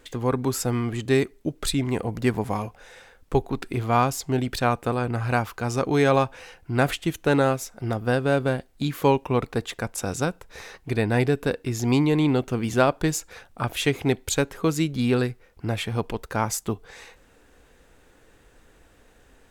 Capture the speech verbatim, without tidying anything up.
Tvorbu jsem vždy upřímně obdivoval. Pokud i vás, milí přátelé, nahrávka zaujala, navštivte nás na w w w tečka i folklor tečka c z, kde najdete i zmíněný notový zápis a všechny předchozí díly našeho podcastu.